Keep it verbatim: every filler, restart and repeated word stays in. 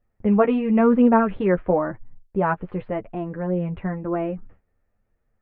"Then what are you nosing about here for?" the officer said angrily, and turned away.